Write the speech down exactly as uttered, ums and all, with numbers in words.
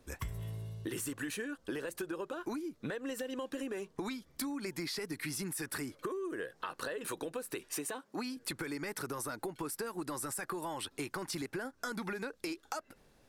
Les épluchures? Les restes de repas? Oui. Même les aliments périmés? Oui, tous les déchets de cuisine se trient. Cool. Après, il faut composter, c'est ça? Oui, tu peux les mettre dans un composteur ou dans un sac orange. Et quand il est plein, un double nœud et hop,